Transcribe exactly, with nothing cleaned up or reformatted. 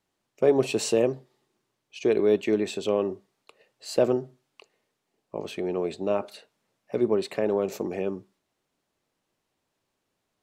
Very much the same. Straight away Julius is on seven. Obviously we know he's napped. Everybody's kind of went from him.